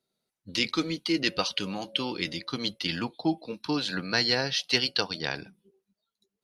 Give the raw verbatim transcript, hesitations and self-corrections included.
Des comités départementaux et des comités locaux composent le maillage territorial.